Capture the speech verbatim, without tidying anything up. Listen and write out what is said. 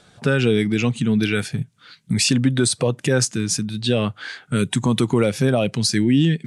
avec des gens qui l'ont déjà fait. Donc si le but de ce podcast c'est de dire euh, Tucan Toko l'a fait, la réponse est oui.